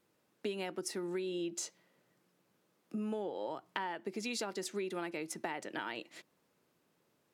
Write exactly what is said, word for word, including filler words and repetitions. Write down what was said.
being able to read more, uh, because usually I'll just read when I go to bed at night.